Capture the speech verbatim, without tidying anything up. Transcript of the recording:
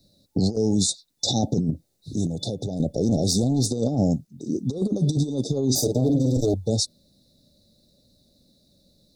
Rose Toppin, you know, type lineup. You know, as young as they are, they're going to give you, like Harry said, they're going to give you their best